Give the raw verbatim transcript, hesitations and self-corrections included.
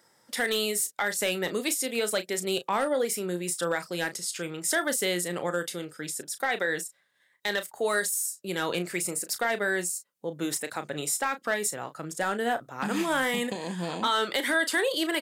attorneys are saying that movie studios like Disney are releasing movies directly onto streaming services in order to increase subscribers. And of course, you know, increasing subscribers will boost the company's stock price. It all comes down to that bottom line. Mm-hmm. Um, and her attorney even